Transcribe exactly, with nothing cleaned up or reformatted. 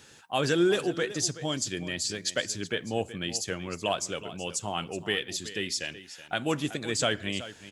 I was a little bit disappointed in this. I expected a bit more from these two and would have liked a little bit more time, albeit this was decent. And um, what do you think of this opening?